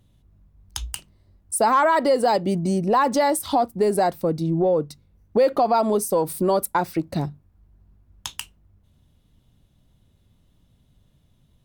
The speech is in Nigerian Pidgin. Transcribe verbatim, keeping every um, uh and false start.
Sahara Desert be the largest hot desert for the world, wey cover most of North Africa.